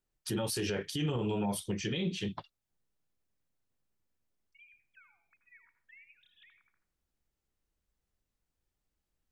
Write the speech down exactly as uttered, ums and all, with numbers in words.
que não seja aqui no, no nosso continente?